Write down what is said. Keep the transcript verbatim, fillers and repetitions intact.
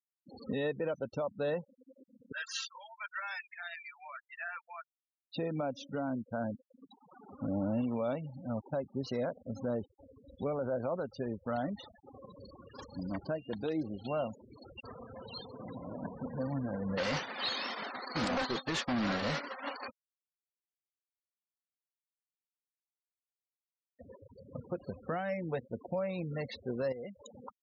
Yeah, a bit up the top there. That's all the drone comb you want. You don't want too much drone comb. Uh, anyway, I'll take this out as those, well as those other two frames. And I'll take the bees as well. I'll put that one over there. And I'll put this one there. I'll put the frame with the queen next to there.